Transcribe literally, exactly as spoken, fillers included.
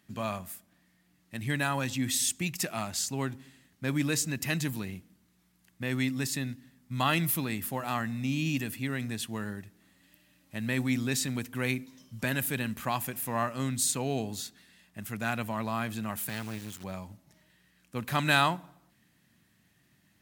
above. And here now as you speak to us, Lord, may we listen attentively. May we listen mindfully for our need of hearing this word. And may we listen with great benefit and profit for our own souls and for that of our lives and our families as well. Lord, come now.